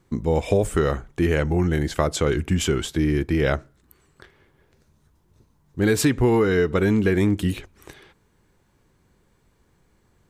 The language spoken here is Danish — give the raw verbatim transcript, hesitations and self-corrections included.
hvor hårdfør det her månelandingsfartøj Odysseus det, det er. Men lad os se på, øh, hvordan landingen gik.